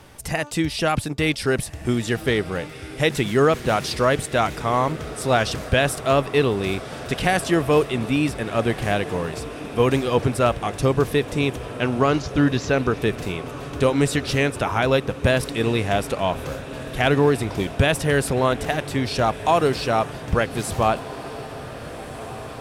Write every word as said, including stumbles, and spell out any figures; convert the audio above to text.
Tattoo shops and day trips, who's your favorite? Head to europe.stripes.com slash best of Italy to cast your vote in these and other categories. Voting opens up October fifteenth and runs through December fifteenth. Don't miss your chance to highlight the best Italy has to offer. Categories include best hair salon, tattoo shop, auto shop, breakfast spot,